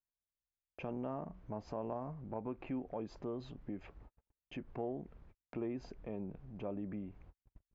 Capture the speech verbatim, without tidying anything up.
Chana Masala Barbecued Oysters with Chipotle Glaze and Jalebi